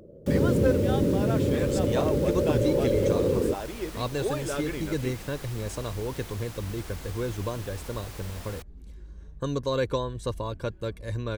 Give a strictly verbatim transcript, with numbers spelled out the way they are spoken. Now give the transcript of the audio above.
दिवस दरमियान मारा शहर का वो तबलीग के लिए जा रहा था। आपने उसे नसीहत की कि देखना कहीं ऐसा ना हो कि तुम्हें तबलीग करते हुए जुबान का इस्तेमाल करना पड़े। हम बतौर कौम सफाकत तक अहमक